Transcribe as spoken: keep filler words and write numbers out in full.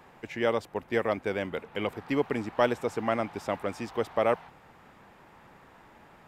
ocho yardas por tierra ante Denver. El objetivo principal esta semana ante San Francisco es parar